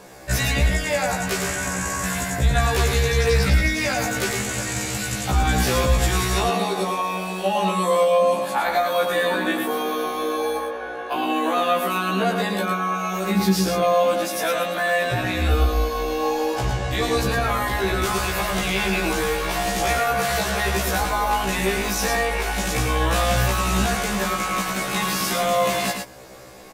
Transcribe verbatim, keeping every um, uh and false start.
Your soul, just tell a man that he know. You was never really looking for me anyway. When I back up every time I wanna hear you say, you don't run from nothing, dog. Get your soul.